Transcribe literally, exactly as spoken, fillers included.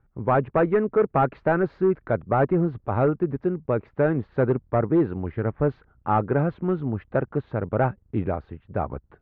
واجپایین کٔر پاکستانس سۭتۍ کتھ باتھِ ہٕنٛز پہل تہٕ دِژٕن پٲکستٲنۍ صدر پرویز مشرفس آگراہس منٛز مشترکہٕ سربراہ اجلاسٕچ دعوت۔